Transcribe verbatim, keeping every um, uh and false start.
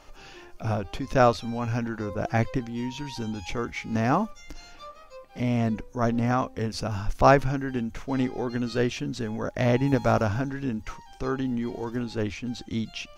Uh, two thousand one hundred are the active users in the church now. And right now it's uh, five hundred twenty organizations, and we're adding about one hundred thirty new organizations each